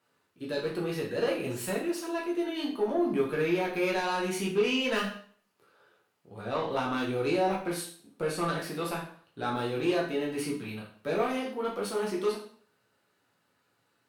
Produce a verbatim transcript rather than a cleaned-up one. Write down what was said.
Y tal vez tú me dices, Derek, ¿en serio esa es la que tienen en común? Yo creía que era la disciplina. Bueno, la mayoría de las pers- personas exitosas, la mayoría tienen disciplina. Pero hay algunas personas exitosas